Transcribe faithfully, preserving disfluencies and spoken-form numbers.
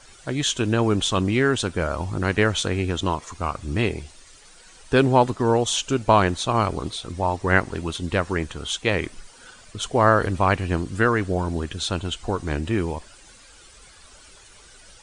I used to know him some years ago, and I dare say he has not forgotten me." Then, while the girls stood by in silence, and while Grantley was endeavoring to escape, the squire invited him very warmly to send his portmanteau